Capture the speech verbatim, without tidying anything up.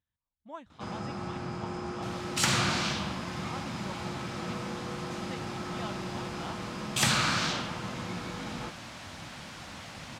মই সামাজিক মাধ্যমত